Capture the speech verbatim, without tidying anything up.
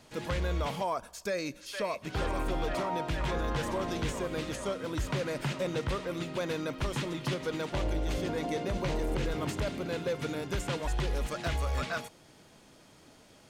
The brain and the heart stay sharp because I feel a journey beginning that's worthy of sinning. You're certainly spinning, inadvertently winning, and personally driven, and working your shit and getting where you're fitting. I'm stepping and living, and this how I'm spitting forever and ever.